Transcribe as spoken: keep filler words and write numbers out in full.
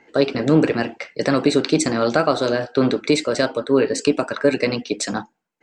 paikneb numbrimärk ja tänu pisut kitsenevale tagasole tundub disko sealtpoolt uurides kipakalt kõrge ning kitsana.